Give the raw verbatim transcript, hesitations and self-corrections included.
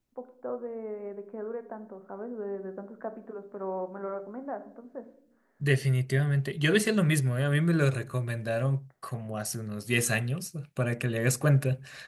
Un poquito de, de que dure tanto, ¿sabes? De, de tantos capítulos, pero me lo recomiendas, entonces. Definitivamente. Yo decía lo mismo, ¿eh? A mí me lo recomendaron como hace unos diez años, para que le hagas cuenta.